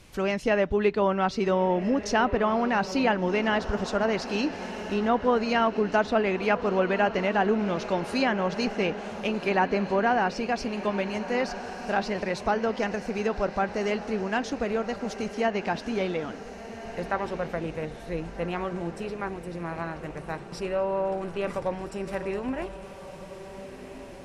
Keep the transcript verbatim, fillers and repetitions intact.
afluencia de público no ha sido mucha, pero aún así Almudena es profesora de esquí y no podía ocultar su alegría por volver a tener alumnos. Confía, nos dice, en que la temporada siga sin inconvenientes tras el respaldo que han recibido por parte del Tribunal Superior de Justicia de Castilla y León. Estamos súper felices, sí. Teníamos muchísimas, muchísimas ganas de empezar. Ha sido un tiempo con mucha incertidumbre,